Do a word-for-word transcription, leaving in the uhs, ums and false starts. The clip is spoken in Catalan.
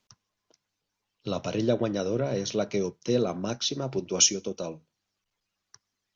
La parella guanyadora és la que obté la màxima puntuació total.